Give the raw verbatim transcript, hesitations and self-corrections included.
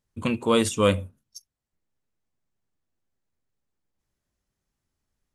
يكون كويس شويه.